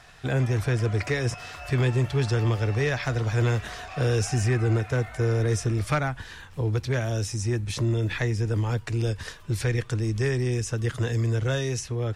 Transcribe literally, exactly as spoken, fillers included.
الأندية الفائزة بالكأس في مدينة وجدة المغربية. حاضر بحثنا سي زياد النتات رئيس الفرع، وبالطبيعة سي زياد باش نحيي زاد معاك الفريق الإداري صديقنا أمين الرئيس و